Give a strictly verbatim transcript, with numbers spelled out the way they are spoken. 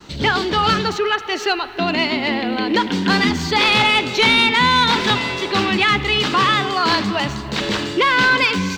Dondolando sulla stessa mattonella, no, non essere geloso, siccome gli altri fanno questo, non è